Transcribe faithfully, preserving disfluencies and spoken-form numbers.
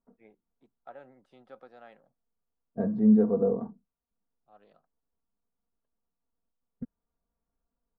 あれはジンジャパじゃないの？あ、ジンジャパだわ。あるやん。